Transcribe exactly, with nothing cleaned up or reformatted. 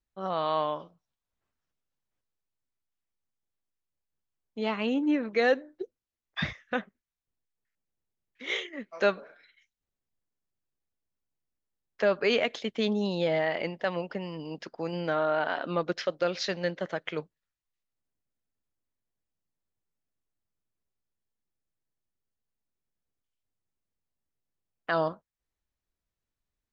اه. يا عيني بجد. طب طب ايه اكل تاني آه، انت ممكن تكون آه، ما بتفضلش ان انت تاكله؟ اه.